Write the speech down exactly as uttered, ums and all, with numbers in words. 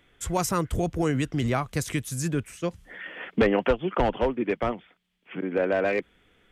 soixante-trois virgule huit milliards. Qu'est-ce que tu dis de tout ça? Bien, ils ont perdu le contrôle des dépenses. C'est la, la, la